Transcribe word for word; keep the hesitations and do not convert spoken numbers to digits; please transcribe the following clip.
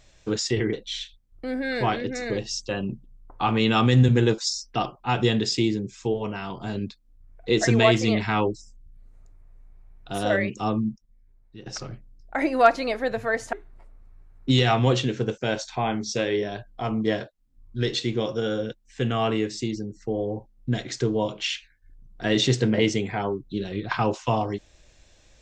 a serious, mm-hmm, quite mm-hmm. a twist. And I mean, I'm in the middle of stuff at the end of season four now, and it's amazing it? how. Um, sorry. Um. Yeah. Sorry. Are you watching it for the first time? Yeah, I'm watching it for the first time. So yeah, um, yeah, literally got the finale of season four next to watch. Uh, it's just amazing how you know how far he